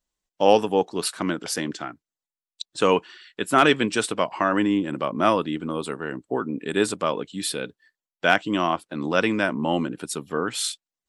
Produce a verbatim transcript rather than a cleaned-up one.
all the vocalists come in at the same time. So it's not even just about harmony and about melody, even though those are very important. It is about, like you said, backing off and letting that moment, if it's a verse,